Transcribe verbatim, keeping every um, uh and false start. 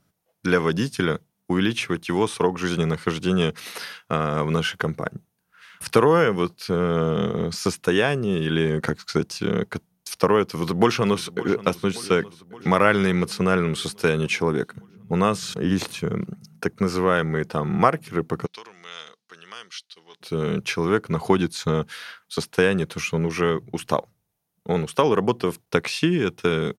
для водителя увеличивать его срок жизни нахождения в нашей компании. Второе, вот состояние, или, как сказать, второе, это вот больше оно относится к морально-эмоциональному состоянию человека. У нас есть так называемые там маркеры, по которым мы понимаем, что вот человек находится в состоянии, то, что он уже устал. Он устал, работа в такси — это